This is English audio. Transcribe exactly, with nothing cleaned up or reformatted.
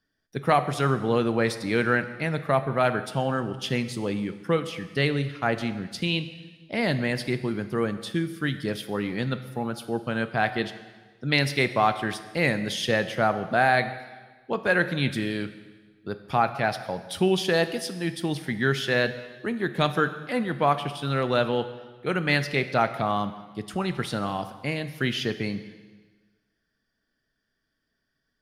The Crop Preserver Below the Waist deodorant and the Crop Reviver toner will change the way you approach your daily hygiene routine, and Manscaped will even throw in two free gifts for you in the Performance four point oh package, the Manscaped Boxers and the Shed Travel Bag. What better can you do with a podcast called Tool Shed? Get some new tools for your shed, bring your comfort and your boxers to another level. Go to manscaped dot com, get twenty percent off and free shipping.